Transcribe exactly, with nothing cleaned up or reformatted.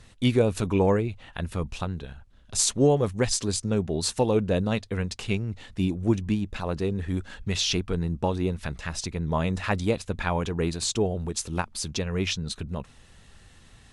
eager for glory and for plunder. A swarm of restless nobles followed their knight-errant king, the would-be paladin who, misshapen in body and fantastic in mind, had yet the power to raise a storm which the lapse of generations could not